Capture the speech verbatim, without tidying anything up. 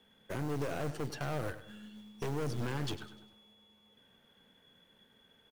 Under the Eiffel Tower, it was magical.